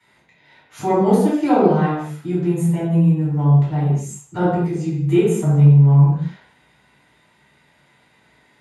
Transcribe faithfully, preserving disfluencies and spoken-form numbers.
For most of your life, you've been standing in the wrong place, not because you did something wrong,